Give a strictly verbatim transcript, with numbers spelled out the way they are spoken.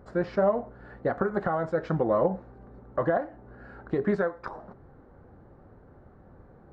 this show, yeah, put it in the comment section below. Okay? Okay, peace out.